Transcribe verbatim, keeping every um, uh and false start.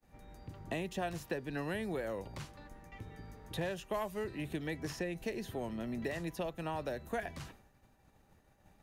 ain't trying to step in the ring with Errol. Terrence Crawford, you can make the same case for him. I mean, Danny talking all that crap.